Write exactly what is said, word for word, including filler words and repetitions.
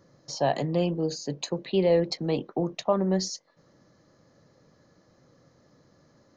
enables the torpedo to make autonomous